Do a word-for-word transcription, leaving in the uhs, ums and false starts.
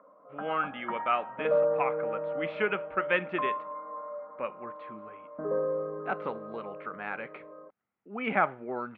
warned you about this apocalypse. We should have prevented it, but we're too late. That's a little dramatic. We have warned